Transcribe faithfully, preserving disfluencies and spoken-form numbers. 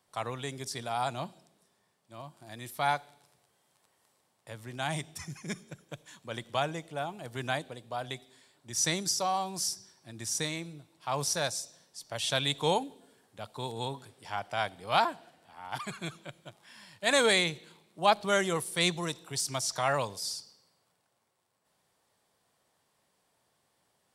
Caroling yun sila, no? No? And in fact, every night, balik-balik lang, every night, balik-balik, the same songs and the same houses, especially kung dako og ihatag, di ba? Anyway, what were your favorite Christmas carols?